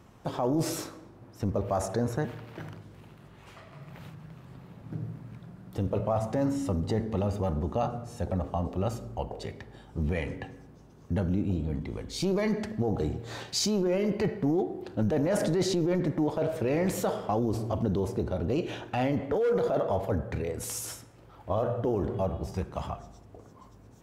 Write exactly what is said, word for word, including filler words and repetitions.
house simple past tense है, simple past tense subject plus verb का second form plus object went, W E N T went, she went वो गई, she went to the next day she went to her friends house, अपने दोस्त के घर गई, and told her of a dress, और told और उससे कहा,